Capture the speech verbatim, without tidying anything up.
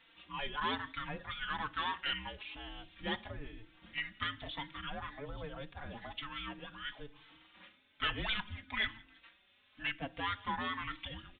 Ay, ay, ay, en los uh, cuatro intentos anteriores no lo logró, pero anoche me llamó y me dijo, te voy a cumplir. Mi papá estará en el estudio.